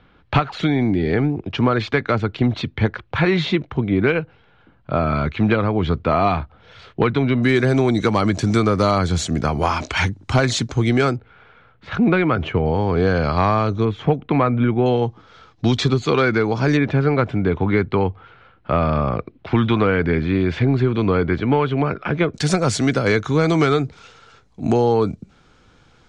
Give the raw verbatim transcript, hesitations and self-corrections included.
박순희님, 주말에 시댁 가서 김치 백팔십 포기를 아, 김장을 하고 오셨다. 월동 준비를 해놓으니까 마음이 든든하다 하셨습니다. 와, 백팔십 포기면 상당히 많죠. 예, 아, 그 속도 만들고 무채도 썰어야 되고 할 일이 태산 같은데 거기에 또 아, 굴도 넣어야 되지, 생새우도 넣어야 되지, 뭐 정말 하긴 태산 같습니다. 예, 그거 해놓으면은 뭐